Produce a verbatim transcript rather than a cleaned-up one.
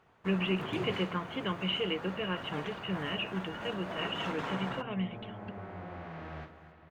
L'objectif était ainsi d'empêcher les opérations d'espionnage ou de sabotage sur le territoire américain.